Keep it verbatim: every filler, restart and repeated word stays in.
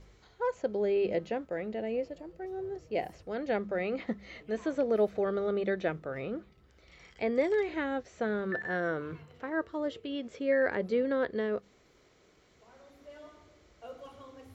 possibly a jump ring. Did I use a jump ring on this? Yes, one jump ring. This is a little four millimeter jump ring. And then I have some um, fire polish beads here. I do not know.